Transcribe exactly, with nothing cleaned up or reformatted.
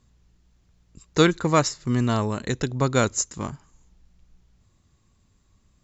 только вас вспоминала этак богатство